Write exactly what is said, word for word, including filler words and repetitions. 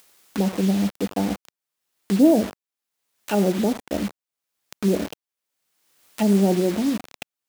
mathematical good. I was Boston. Good. I'm glad you're back.